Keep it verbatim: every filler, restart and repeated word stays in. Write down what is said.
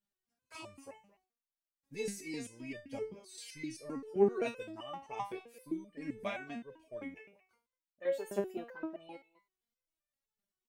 come from? This is Leah Douglas. She's a reporter at the nonprofit Food and Environment Reporting Network. There's just a few companies